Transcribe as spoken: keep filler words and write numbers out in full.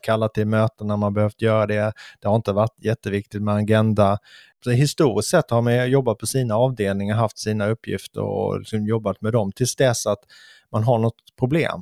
kallat till möten när man behövt göra det. Det har inte varit jätteviktigt med agenda. Så historiskt sett har man jobbat på sina avdelningar, haft sina uppgifter och liksom jobbat med dem tills dess att man har något problem.